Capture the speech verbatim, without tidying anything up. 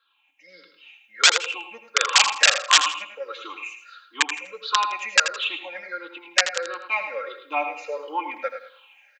değil. Yolsuzluk ve hatta açlık konuşuyoruz. Yoksulluk sadece yanlış ekonomi yönetiminden kaynaklanmıyor iktidarın son on yılda.